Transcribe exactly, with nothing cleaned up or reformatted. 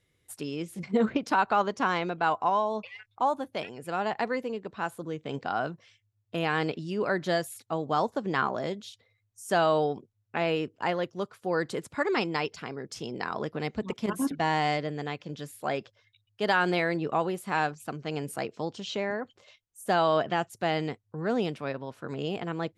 We talk all the time about all all the things, about everything you could possibly think of. And you are just a wealth of knowledge. So I I like look forward to, it's part of my nighttime routine now. Like when I put the kids to bed, and then I can just like get on there, and you always have something insightful to share. So that's been really enjoyable for me. And I'm like,